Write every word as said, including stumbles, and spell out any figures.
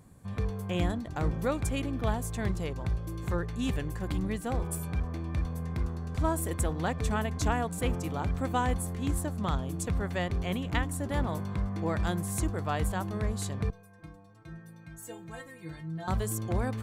and a rotating glass turntable for even cooking results. Plus, its electronic child safety lock provides peace of mind to prevent any accidental or unsupervised operation. So whether you're a novice or a